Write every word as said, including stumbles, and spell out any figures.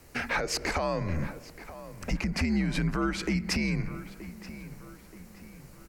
has come. He continues in verse eighteen.